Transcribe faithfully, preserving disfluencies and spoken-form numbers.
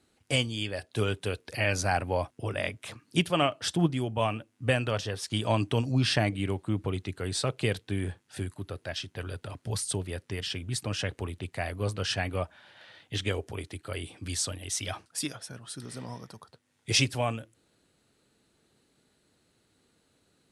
ennyi évet töltött elzárva Oleg. Itt van a stúdióban Bendarzsevszkij Anton, újságíró, külpolitikai szakértő, főkutatási területe a posztszovjet térség biztonságpolitikája, gazdasága és geopolitikai viszonyai. Szia! Szia, szervusz, üdvözlöm a hallgatókat! És itt van